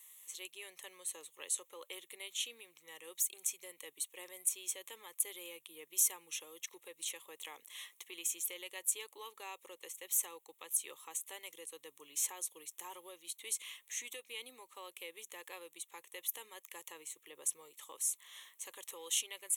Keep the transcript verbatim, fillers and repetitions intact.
რეგიონთან მოსაზღვრე სოფელ ერგნეთში მიმდინარეობს ინციდენტების პრევენციისა და მათზე რეაგირების სამუშაო ჯგუფების შეხვედრა. თბილისის დელეგაცია კვლავ გააპროტესტებს საოკუპაციო ხაზთან ეგრეთ წოდებული საზღვრის დარღვევისთვის მშვიდობიანი მოქალაქეების დაკავების ფაქტებს და მათ გათავისუფლებას მოითხოვს. საქართველოს შინაგან